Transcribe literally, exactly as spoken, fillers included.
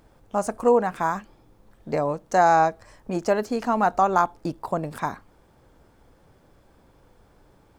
รอสักครู่นะคะเดี๋ยวจะมีเจ้าหน้าที่เข้ามาต้อนรับอีกคนหนึ่งค่ะ